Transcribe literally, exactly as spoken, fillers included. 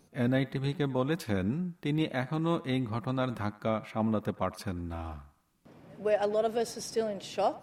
এনআইটিভিকে বলেছেন তিনি এখনো এই ঘটনার ধাক্কা সামলাতে পারছেন না। Where a lot of us are still in shock.